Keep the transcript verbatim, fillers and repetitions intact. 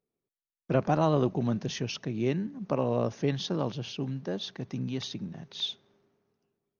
Prepara la documentació escaient per a la defensa dels assumptes que tingui assignats.